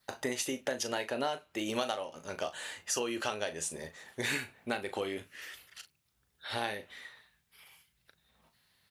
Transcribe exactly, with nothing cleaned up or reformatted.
発展していったんじゃないかなって今ならなんかそういう考えですね。なんでこういうはい